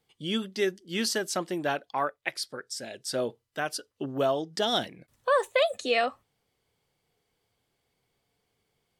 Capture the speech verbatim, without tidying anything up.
You did. You said something that our expert said, so that's well done. Oh, thank you.